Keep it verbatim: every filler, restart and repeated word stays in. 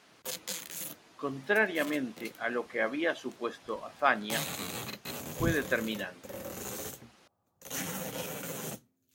Contrariamente a lo que había supuesto Azaña, fue determinante.